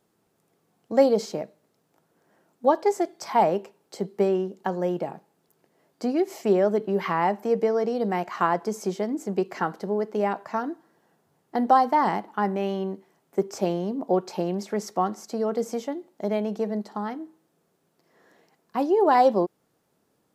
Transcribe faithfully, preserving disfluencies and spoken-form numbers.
Leadership. What does it take to be a leader? Do you feel that you have the ability to make hard decisions and be comfortable with the outcome? And by that, I mean the team or team's response to your decision at any given time. Are you able